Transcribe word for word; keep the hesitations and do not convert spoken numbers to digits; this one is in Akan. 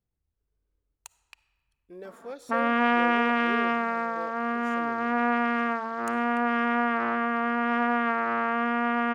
Nnafua so na wo